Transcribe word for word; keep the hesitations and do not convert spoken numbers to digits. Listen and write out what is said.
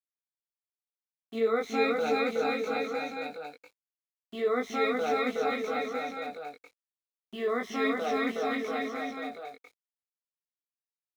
Europhobic. Europhobic. Europhobic.